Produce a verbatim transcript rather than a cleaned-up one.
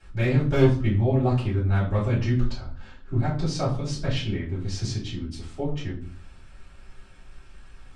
They have both been more lucky than their brother Jupiter, who had to suffer specially the vicissitudes of fortune.